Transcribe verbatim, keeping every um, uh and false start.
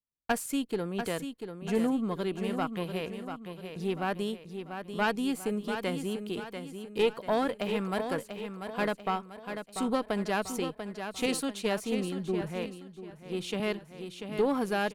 اسی کلومیٹر جنوب مغرب میں واقع ہے۔ یہ وادی وادی سندھ کی تہذیب کے ایک اور اہم مرکز ہڑپہ صوبہ پنجاب سے چھ سو چھیاسی میل دور ہے۔ یہ شہر دو ہزار